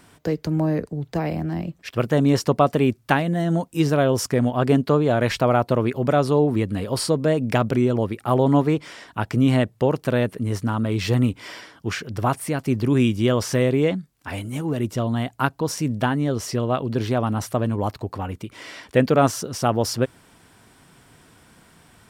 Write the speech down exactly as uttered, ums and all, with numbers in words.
tejto mojej útajenej. Štvrté miesto patrí tajnému izraelskému agentovi a reštaurátorovi obrazov v jednej osobe Gabrielovi Alonovi a knihe Portrét neznámej ženy. Už dvadsiaty druhý diel série a je neuveriteľné, ako si Daniel Silva udržiava nastavenú latku kvality. Tentoraz sa vo svete